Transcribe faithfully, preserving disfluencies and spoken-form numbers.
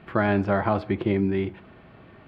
friends, our house became the